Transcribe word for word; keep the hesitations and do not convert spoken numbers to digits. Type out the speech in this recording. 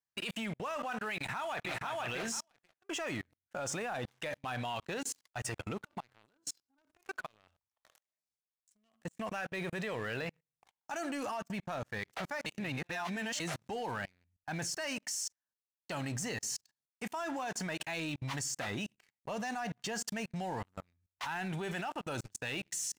If you were wondering how I pick how my colours, let me show you. Firstly, I get my markers, I take a look at my colours, and I pick a colour. It's not, it's not that big of a deal, really. I don't do art to be perfect. Perfecting it without minutes is boring, and mistakes don't exist. If I were to make a mistake, well then I'd just make more of them. And with enough of those mistakes,